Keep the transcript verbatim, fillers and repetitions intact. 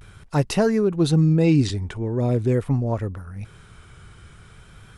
I tell you, it was amazing to arrive there from Waterbury.